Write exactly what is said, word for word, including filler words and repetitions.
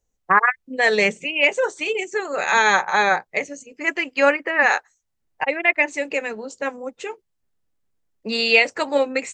Ándale, sí, eso sí, eso, ah, ah, eso sí. Fíjate que ahorita hay una canción que me gusta mucho y es como un mix